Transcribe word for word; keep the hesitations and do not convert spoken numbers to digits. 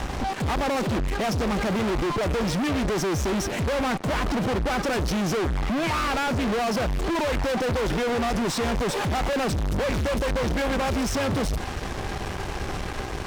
Amarok, esta é uma cabine dupla dois mil e dezesseis, é uma quatro por quatro a diesel, maravilhosa, por oitenta e dois mil e novecentos, apenas oitenta e dois mil e novecentos.